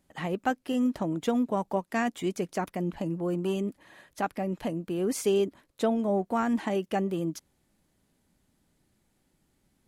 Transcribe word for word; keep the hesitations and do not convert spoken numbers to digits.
喺北京同中國國家主席習近平會面。習近平表示，中澳關係近年